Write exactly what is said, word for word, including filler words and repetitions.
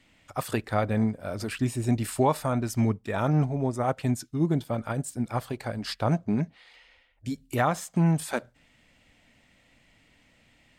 Afrika, denn also schließlich sind die Vorfahren des modernen Homo sapiens irgendwann einst in Afrika entstanden. Die ersten Ver